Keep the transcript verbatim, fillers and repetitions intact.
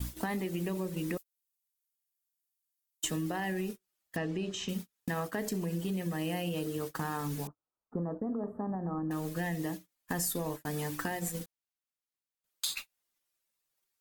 vipande vidogo vidogo, chumbari, kabichi na wakati mwingine mayai yaliyokaangwa. Kinapendwa sana na Wanauganda, haswa wafanyakazi